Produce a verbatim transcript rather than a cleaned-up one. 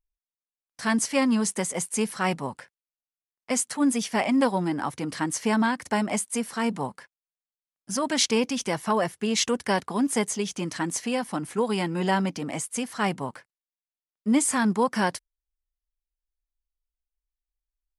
Transfernews des S C Freiburg. Es tun sich Veränderungen auf dem Transfermarkt beim S C Freiburg. So bestätigt der VfB Stuttgart grundsätzlich den Transfer von Florian Müller mit dem S C Freiburg. Nissan Burkhardt